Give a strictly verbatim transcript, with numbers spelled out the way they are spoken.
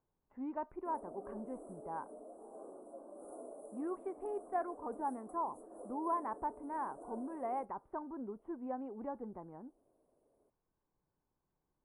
주의가 필요하다고 강조했습니다. 뉴욕시 세입자로 거주하면서 노후한 아파트나 건물 내의 납성분 노출 위험이 우려된다면